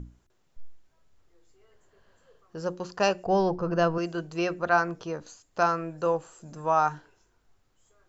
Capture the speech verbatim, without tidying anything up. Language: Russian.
запускай колу когда выйдут две пранки в standoff два